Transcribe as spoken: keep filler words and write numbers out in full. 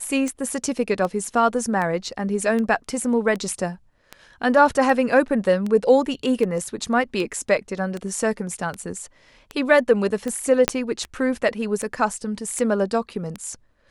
seized the certificate of his father's marriage and his own baptismal register, and after having opened them with all the eagerness which might be expected under the circumstances, he read them with a facility which proved that he was accustomed to similar documents.